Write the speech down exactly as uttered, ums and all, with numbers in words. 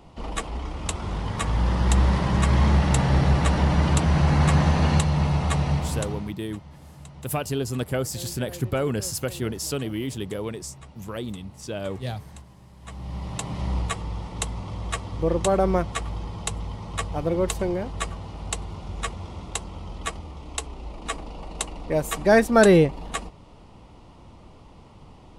So when we do, the fact he lives on the coast is just an extra bonus, especially when it's sunny. We usually go when it's raining, so... Yeah. Burpadama. Other good singer? Yes, guys, Mari.